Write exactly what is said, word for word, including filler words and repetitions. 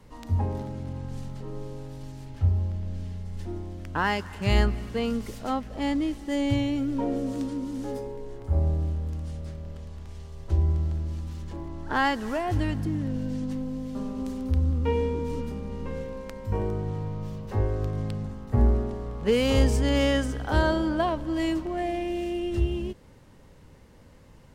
I can't think of anything. I'd rather do. This is a lovely way